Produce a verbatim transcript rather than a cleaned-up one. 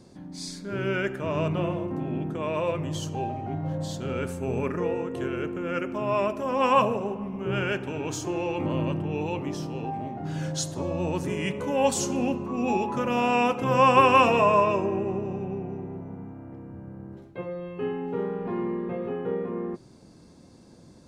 Σε κάνα πουκάμισο, σε φορώ και περπατάω με το σώμα το μισό μου, στο δικό σου που κρατάω.